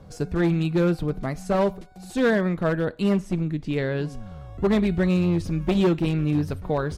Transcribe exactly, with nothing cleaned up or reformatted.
So Three Amigos with myself, Sir Aaron Carter, and Steven Gutierrez. We're going to be bringing you some video game news, of course,